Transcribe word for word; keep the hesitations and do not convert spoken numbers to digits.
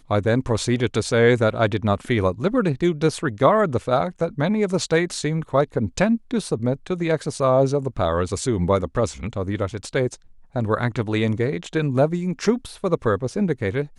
I then proceeded to say that I did not feel at liberty to disregard the fact that many of the states seemed quite content to submit to the exercise of the powers assumed by the President of the United States, and were actively engaged in levying troops for the purpose indicated,